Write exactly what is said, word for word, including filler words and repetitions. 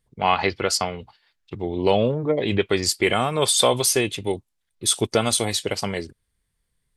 uma respiração, tipo, longa e depois expirando, ou só você, tipo, escutando a sua respiração mesmo?